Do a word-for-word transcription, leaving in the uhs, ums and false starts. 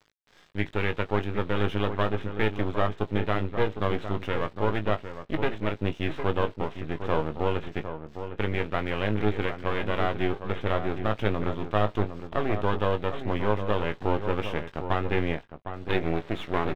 Viktor je također zabeležila dvadeset peti uzastopni dan bez novih slučajeva kovida i bez smrtnih ishoda od posljedica ove bolesti. Premijer Daniel Andrews rekao je da, radi, da se radi o značajnom rezultatu, ali je dodao da smo još daleko od završetka pandemije. Even with this run,